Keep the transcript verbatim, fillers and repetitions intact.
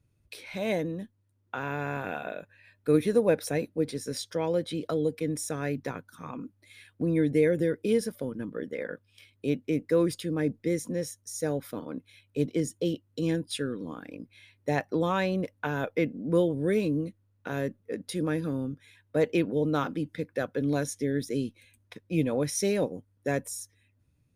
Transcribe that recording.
can uh, go to the website, which is astrology a look inside dot com. When you're there, there is a phone number there. It, it goes to my business cell phone. It is a answer line. That line, uh, it will ring uh, to my home, but it will not be picked up unless there's a, you know, a sale that's